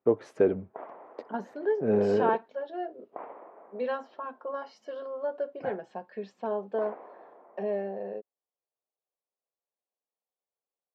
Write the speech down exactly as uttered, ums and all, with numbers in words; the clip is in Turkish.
Çok isterim. Aslında Ee, şartları biraz farklılaştırılabilir. Mesela kırsalda e,